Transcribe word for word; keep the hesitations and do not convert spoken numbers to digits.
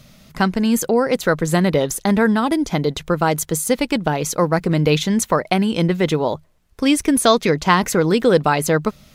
companies, or its representatives, and are not intended to provide specific advice or recommendations for any individual. Please consult your tax or legal advisor before